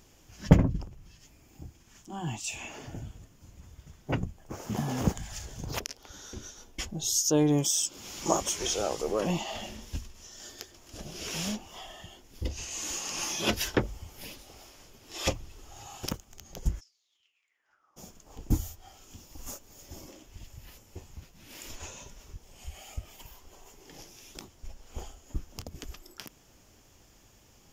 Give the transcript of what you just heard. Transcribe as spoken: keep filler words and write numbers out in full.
Right. Let's throw those batteries out of the way.